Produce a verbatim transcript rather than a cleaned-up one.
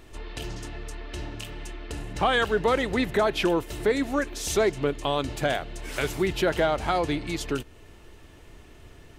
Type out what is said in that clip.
Hi, everybody. We've got your favorite segment on tap as we check out how the Eastern